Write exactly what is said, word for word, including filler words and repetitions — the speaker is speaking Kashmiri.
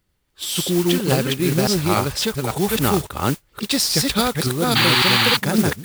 سکوٗلٕچ لایبریری منٛز حالت چھےٚ خوفناک، یہِ چھےٚ سٮ۪ٹھاہ غٲر معتبر گنٛدٕ